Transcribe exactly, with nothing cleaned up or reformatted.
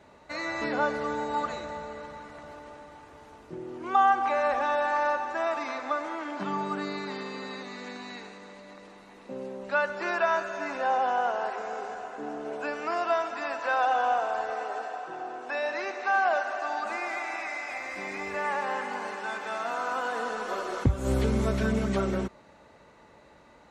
मांगे है तेरी मंजूरी, गजरा सियाही दिन रंग जाए तेरी कसूरी, रैन लगाए मन मगन मन